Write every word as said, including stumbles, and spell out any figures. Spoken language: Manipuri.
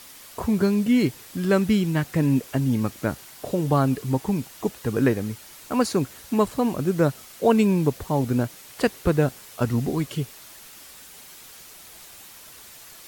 ꯈꯨꯡꯒꯪꯒꯤ ꯂꯝꯕꯤ ꯅꯥꯀꯟ ꯑꯅꯤꯃꯛꯇ ꯈꯣꯡꯕꯥꯟ ꯃꯈꯨꯝ ꯀꯨꯞꯇꯕ ꯂꯩꯔꯝꯃꯤ ꯑꯃꯁꯨꯡ ꯃꯐꯝ ꯑꯗꯨꯗ ꯑꯣꯅꯤꯡꯕ ꯐꯥꯎꯗꯨꯅ ꯆꯠꯄꯗ ꯑꯔꯨꯕ ꯑꯣꯏꯈꯤ꯫